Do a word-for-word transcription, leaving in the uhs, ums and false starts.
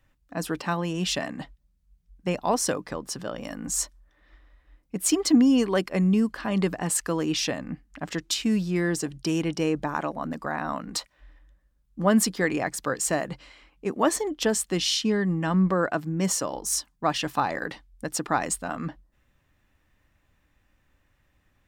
as retaliation. They also killed civilians. It seemed to me like a new kind of escalation after two years of day-to-day battle on the ground. One security expert said it wasn't just the sheer number of missiles Russia fired that surprised them.